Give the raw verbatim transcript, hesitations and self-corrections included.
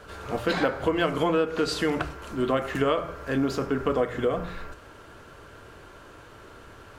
En fait, la première grande adaptation de Dracula, elle ne s'appelle pas Dracula.